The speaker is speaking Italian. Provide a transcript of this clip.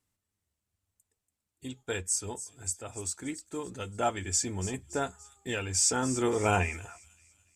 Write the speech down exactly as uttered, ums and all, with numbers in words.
Il pezzo è stato scritto da Davide Simonetta e Alessandro Raina.